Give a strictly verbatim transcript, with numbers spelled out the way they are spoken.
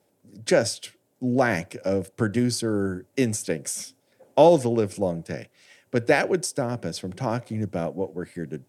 just lack of producer instincts all the live long day. But that would stop us from talking about what we're here to